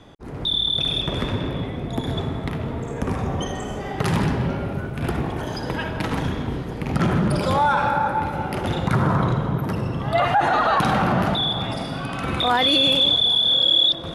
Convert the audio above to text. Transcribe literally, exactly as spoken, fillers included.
終わり。